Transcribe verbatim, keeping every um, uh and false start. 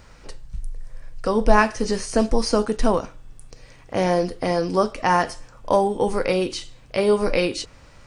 Go back to just simple SOHCAHTOA and and look at O over H, A over H.